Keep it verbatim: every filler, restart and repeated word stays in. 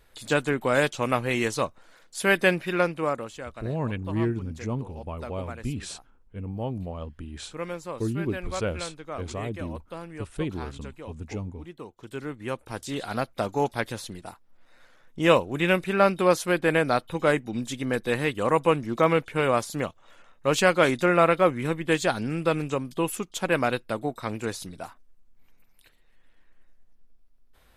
기자들과의 전화 회의에서 스웨덴, 핀란드와 러시아 간에 어떠한 문제도 없다고 말했습니다. And among wild beasts, for you would possess, as I do, the fatalism of the jungle. 우리도 그들을 위협하지 않았다고 밝혔습니다. 이어 우리는 핀란드와 스웨덴의 나토 가입 움직임에 대해 여러 번 유감을 표해왔으며 러시아가 이들 나라가 위협이 되지 않는다는 점도 수차례 말했다고 강조했습니다.